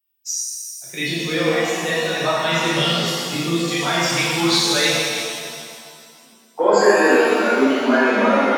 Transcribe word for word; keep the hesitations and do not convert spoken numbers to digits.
Acredito eu, né, que você deve ter levado mais demandas, devido ao uso de mais recursos aí. Com certeza, é o uso de mais demandas.